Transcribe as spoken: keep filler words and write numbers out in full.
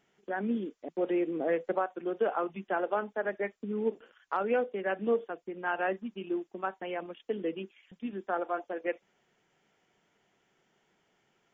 हामी پورې ارتباط درلود او د طالبان سره ګټیو او یو څه د نور څه ناراضي دي له حکومت نه یا مشکل لري د طالبان سره